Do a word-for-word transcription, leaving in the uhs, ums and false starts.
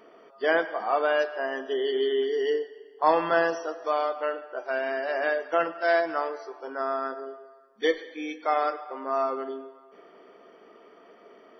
जय भावै तैंदे औ मैं सबा गणत है गणत नौ सुख नाम दिख की कार कमावणी।